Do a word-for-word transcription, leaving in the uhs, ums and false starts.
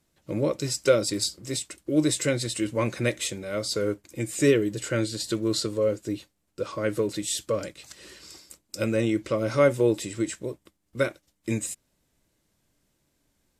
And what this does is, this all this transistor is one connection now, so in theory the transistor will survive the, the high voltage spike. And then you apply high voltage, which what that in th